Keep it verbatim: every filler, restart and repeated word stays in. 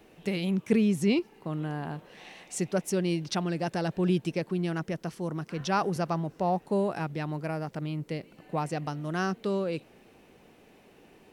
in crisi, con uh, situazioni diciamo legate alla politica, quindi è una piattaforma che già usavamo poco, abbiamo gradatamente quasi abbandonato e